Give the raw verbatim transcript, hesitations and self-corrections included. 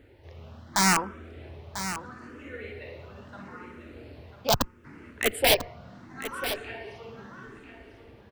Ow. Ow. Yeah. It's like, it's like.